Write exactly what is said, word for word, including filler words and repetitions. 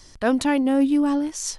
Don't I know you, Alice?